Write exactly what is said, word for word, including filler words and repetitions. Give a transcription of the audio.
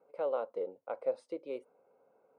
Cael Ladin ac astudiaethau